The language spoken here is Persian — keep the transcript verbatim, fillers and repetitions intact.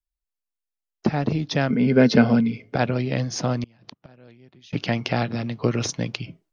طرحی جمعی و جهانی برای انسانیت برای ریشه‌کن کردن گرسنگی